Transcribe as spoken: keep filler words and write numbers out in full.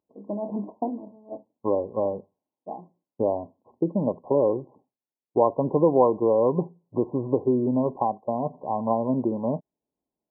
because then I don't spend money on it. Right, right. Yeah. Yeah. Speaking of clothes, welcome to the wardrobe. This is the Who You Know podcast. I'm Rylan Deemer.